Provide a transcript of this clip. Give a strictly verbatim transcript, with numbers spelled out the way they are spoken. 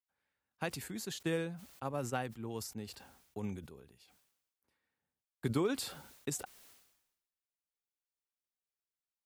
Halt die Füße still, aber sei bloß nicht ungeduldig. Geduld ist